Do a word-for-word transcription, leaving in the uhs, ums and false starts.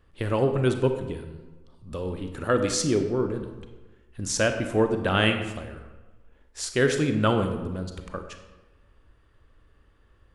He had opened his book again, though he could hardly see a word in it, and sat before the dying fire, scarcely knowing of the men's departure.